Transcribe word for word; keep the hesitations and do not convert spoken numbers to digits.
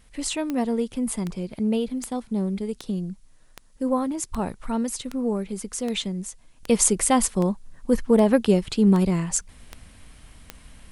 Tristram readily consented and made himself known to the king, who on his part promised to reward his exertions, if successful, with whatever gift he might ask.